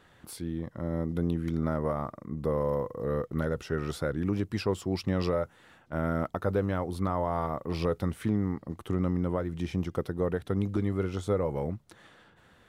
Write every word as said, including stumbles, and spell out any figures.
Denis Villeneuve'a do najlepszej reżyserii. Ludzie piszą słusznie, że Akademia uznała, że ten film, który nominowali w dziesięciu kategoriach, to nikt go nie wyreżyserował.